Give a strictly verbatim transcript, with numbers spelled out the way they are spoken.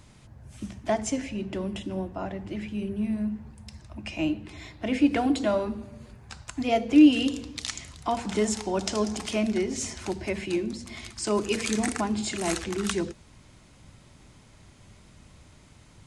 That's if you don't know about it. If you knew, okay. But if you don't know, there are three of these bottled candies for perfumes. So if you don't want to like lose your